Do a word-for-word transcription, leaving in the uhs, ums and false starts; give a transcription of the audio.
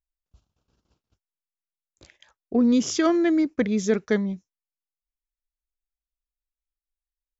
унесенными призраками